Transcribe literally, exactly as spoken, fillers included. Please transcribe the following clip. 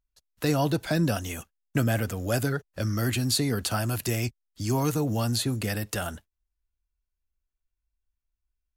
They all depend on you. No matter the weather, emergency, or time of day, you're the ones who get it done.